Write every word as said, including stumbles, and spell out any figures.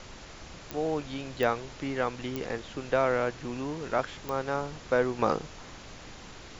Mok Ying Jang P Ramlee and Sundarajulu Lakshmana Perumal.